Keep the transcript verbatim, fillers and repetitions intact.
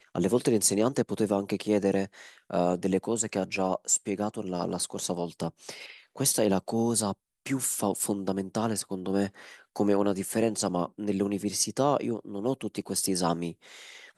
Alle volte l'insegnante poteva anche chiedere, uhm, delle cose che ha già spiegato la la scorsa volta. Questa è la cosa più fa fondamentale secondo me come una differenza, ma nelle università io non ho tutti questi esami.